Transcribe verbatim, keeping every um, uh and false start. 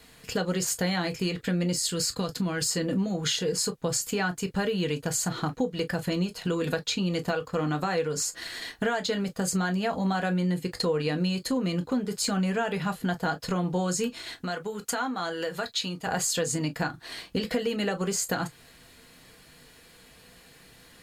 Laburista jgħid li l-Prim Ministru Scott Morrison mhux suppost jagħti pariri tas-saħħa pubblika fejn jidħlu l-vaċċini tal-coronavirus. Raġel mit-Tasmanja u mara minn Victoria mietu minn kundizzjoni rari ħafna ta' trombożi marbuta mal-vaċċin ta' AstraZeneca. Il-kellimi Laburista